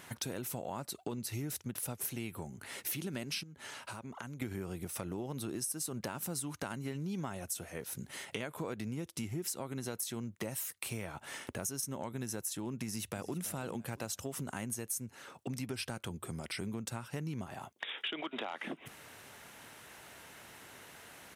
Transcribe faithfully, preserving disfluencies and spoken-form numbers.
aktuell vor Ort und hilft mit Verpflegung. Viele Menschen haben Angehörige verloren, so ist es, und da versucht Daniel Niemeyer zu helfen. Er koordiniert die Hilfsorganisation Death Care. Das ist eine Organisation, die sich bei Unfall- und Katastropheneinsätzen um die Bestattung kümmert. Schönen guten Tag, Herr Niemeyer. Schönen guten Tag.